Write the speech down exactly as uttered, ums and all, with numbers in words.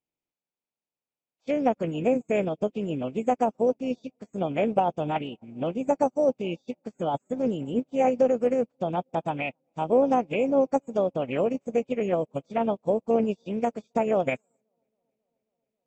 中学にねん生の時に乃木坂フォーティーシックスのメンバーとなり、乃木坂フォーティーシックスはすぐに人気アイドルグループとなったため、多忙な芸能活動と両立できるようこちらの高校に進学したようです。